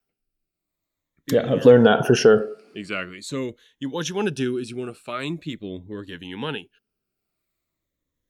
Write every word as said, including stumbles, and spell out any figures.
Yeah, I've learned that for sure. Exactly. So you, what you want to do is you want to find people who are giving you money.